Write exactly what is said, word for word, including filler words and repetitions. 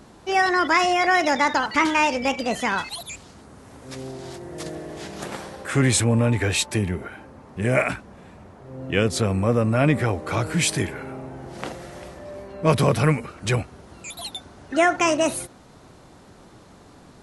用のバイオロイドだと考えるべきでしょう。クリスも何か知っている。いや、奴はまだ何かを隠している。あとは頼む、ジョン。了解です。